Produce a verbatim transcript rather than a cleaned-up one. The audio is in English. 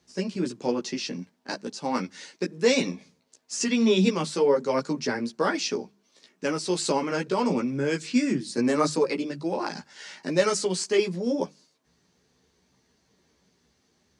I think he was a politician at the time. But then, sitting near him, I saw a guy called James Brayshaw. Then I saw Simon O'Donnell and Merv Hughes. And then I saw Eddie Maguire. And then I saw Steve Waugh.